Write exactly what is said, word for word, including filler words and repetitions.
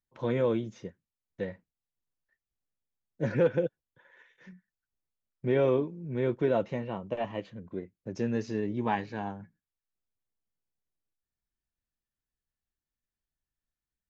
朋友一起，对，没有没有贵到天上，但还是很贵。那真的是一晚上，